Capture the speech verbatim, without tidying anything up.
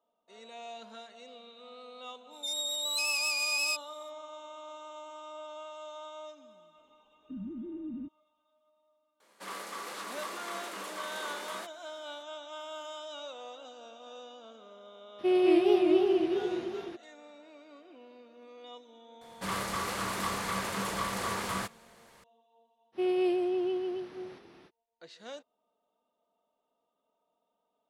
إله إلا الله أشهد